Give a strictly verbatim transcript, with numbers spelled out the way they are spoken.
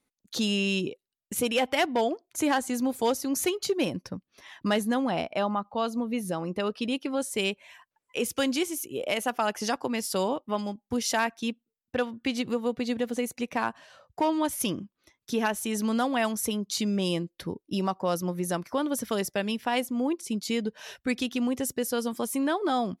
que seria até bom se racismo fosse um sentimento, mas não é, é uma cosmovisão. Então eu queria que você expandisse essa fala que você já começou, vamos puxar aqui, pra eu, pedir, eu vou pedir para você explicar como assim que racismo não é um sentimento e uma cosmovisão, porque quando você falou isso pra mim faz muito sentido, porque que muitas pessoas vão falar assim, não, não,